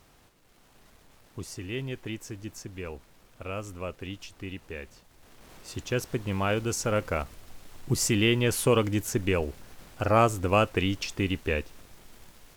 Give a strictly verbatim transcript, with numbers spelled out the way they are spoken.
Усиление тридцать децибел. Раз, два, три, четыре, пять. Сейчас поднимаю до сорока. Усиление сорок децибел. Раз, два, три, четыре, пять.